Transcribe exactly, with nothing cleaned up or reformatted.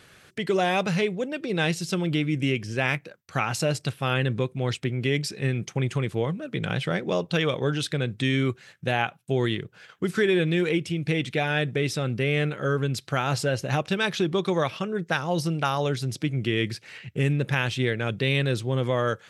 Speaker Lab, hey, wouldn't it be nice if someone gave you the exact process to find and book more speaking gigs in twenty twenty-four? That'd be nice, right? Well, I'll tell you what, we're just going to do that for you. We've created a new eighteen page guide based on Dan Irvin's process that helped him actually book over one hundred thousand dollars in speaking gigs in the past year. Now, Dan is one of our